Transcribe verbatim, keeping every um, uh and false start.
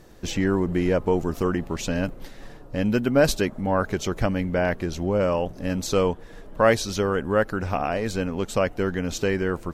This year would be up over thirty percent. And the domestic markets are coming back as well. And so prices are at record highs, and it looks like they're going to stay there for